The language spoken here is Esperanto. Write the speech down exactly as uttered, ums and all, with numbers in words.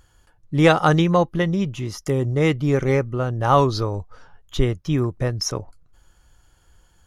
Lia animo pleniĝis de nedirebla naŭzo ĉe tiu penso.